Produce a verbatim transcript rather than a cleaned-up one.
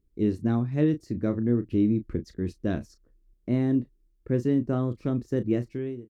it is now headed to Governor J B Pritzker's desk. And President Donald Trump said yesterday